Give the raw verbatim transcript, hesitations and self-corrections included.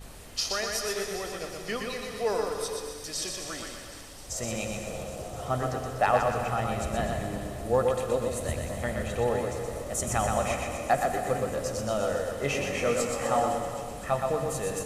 translated more than a million words, disagree. Seeing hundreds of thousands of Chinese men who worked to build these things, and hearing their stories, and seeing how much effort they put into this is another issue. It shows how, how important this is